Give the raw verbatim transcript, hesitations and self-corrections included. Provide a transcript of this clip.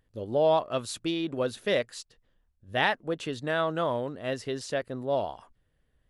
The law of speed was fixed, that which is now known as his second law.